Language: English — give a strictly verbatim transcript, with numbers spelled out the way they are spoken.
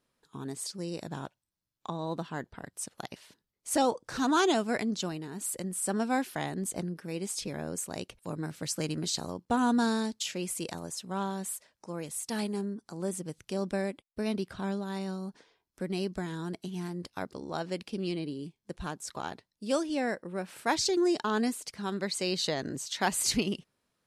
honestly, about all the hard parts of life. So come on over and join us and some of our friends and greatest heroes like former First Lady Michelle Obama, Tracy Ellis Ross, Gloria Steinem, Elizabeth Gilbert, Brandi Carlile, Brene Brown, and our beloved community, the Pod Squad. You'll hear refreshingly honest conversations, trust me.